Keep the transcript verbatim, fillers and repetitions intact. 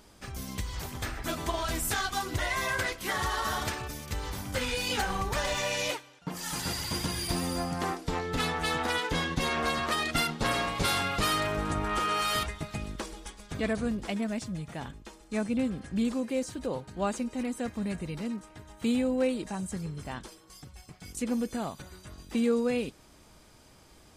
The Voice of America, V O A. 여러분 안녕하십니까? 여기는 미국의 수도 워싱턴에서 보내드리는 V O A 방송입니다. 지금부터 V O A